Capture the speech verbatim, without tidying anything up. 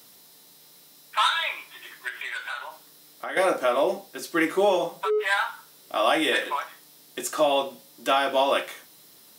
Fine. Did you receive a pedal? I got a pedal. It's pretty cool. Yeah? I like it. It's called Diabolic.